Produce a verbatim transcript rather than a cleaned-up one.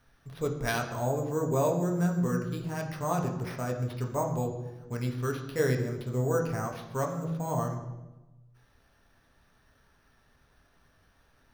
The footpath Oliver well remembered he had trotted beside Mister Bumble when he first carried him to the workhouse from the farm.